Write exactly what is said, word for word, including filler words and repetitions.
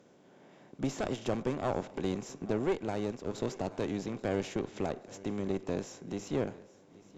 Besides jumping out of planes, the Red Lions also started using parachute flight simulators this year.